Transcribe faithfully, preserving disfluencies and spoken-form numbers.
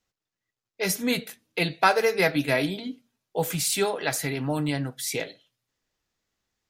Smith, el padre de Abigail, ofició la ceremonia nupcial.